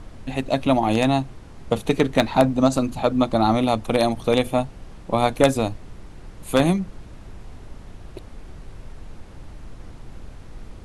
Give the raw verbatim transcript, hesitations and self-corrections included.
ريحة أكلة معينة، بفتكر كان حد مثلا صاحبنا كان عاملها بطريقة مختلفة، وهكذا. فاهم؟